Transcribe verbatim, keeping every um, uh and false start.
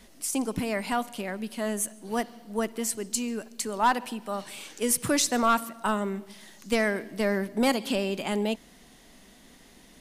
single-payer health care, because what, what this would do to a lot of people is push them off um, their, their Medicaid and make